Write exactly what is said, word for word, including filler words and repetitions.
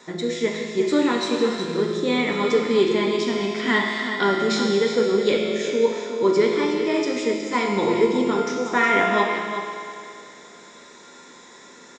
嗯，就是你坐上去就很多天，然后就可以在那上面看，呃，迪士尼的各种演出。我觉得它应该就是在某一个地方出发，然后